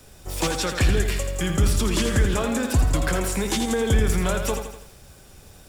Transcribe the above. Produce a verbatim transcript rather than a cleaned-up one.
Falscher Klick, wie bist du hier gelandet? Du kannst ne E-Mail lesen, als ob...